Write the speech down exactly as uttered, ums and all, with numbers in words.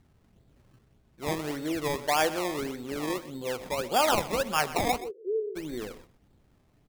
When we read our Bible, we read it and we'll say, well, I've read my Bible for you.